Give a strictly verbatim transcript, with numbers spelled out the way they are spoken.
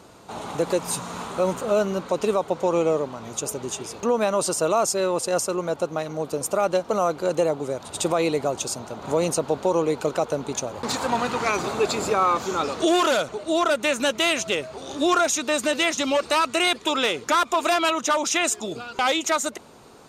decât împotriva poporului român această decizie. Lumea nu o să se lase, o să iasă lumea tot mai mult în stradă până la căderea guvernului. Ceva ilegal ce se întâmplă. Voința poporului călcată în picioare. În momentul în care ați văzut decizia finală? Ură! Ură, deznădejde! Ură și deznădejde! M-au tăiat drepturile! Ca pe vremea lui Ceaușescu! Aici să te...